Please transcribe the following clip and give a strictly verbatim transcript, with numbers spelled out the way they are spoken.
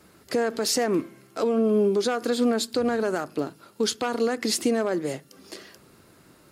Que passem amb vosaltres una estona agradable. Us parla Cristina Vallvé.